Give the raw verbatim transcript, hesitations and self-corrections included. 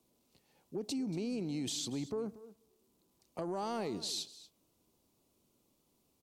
What do you mean, you sleeper? Arise.